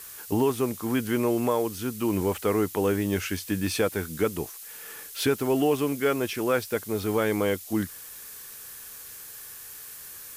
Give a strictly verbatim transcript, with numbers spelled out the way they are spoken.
Лозунг выдвинул Мао Цзэдун во второй половине шестидесятых годов. С этого лозунга началась так называемая культура.